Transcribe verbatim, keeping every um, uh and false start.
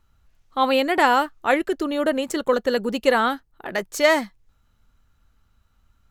அவன் என்னடா அழுக்கு துணியோட நீச்சல் குளத்துல குதிக்கிறான், அடச்சே.